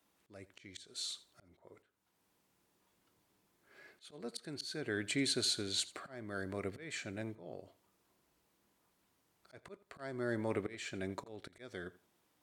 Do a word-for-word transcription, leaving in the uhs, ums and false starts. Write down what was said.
like Jesus, unquote. So let's consider Jesus' primary motivation and goal. I put primary motivation and goal together